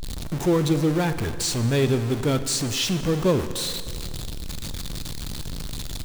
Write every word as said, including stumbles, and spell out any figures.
The cords of the rackets are made of the guts of sheep or goats.